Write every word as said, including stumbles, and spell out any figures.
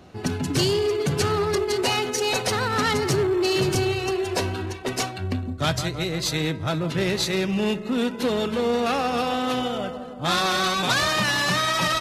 কাছে এসে ভালোবেসে মুখ তোলো আজ।